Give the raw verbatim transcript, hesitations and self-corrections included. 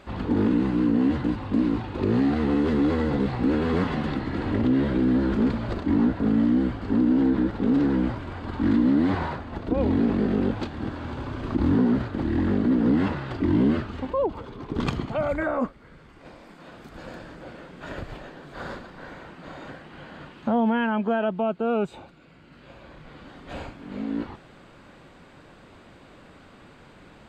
Oh no! Oh man, I'm glad I bought those.